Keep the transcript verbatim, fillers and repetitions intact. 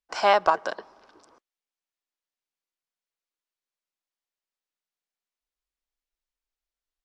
Pair button.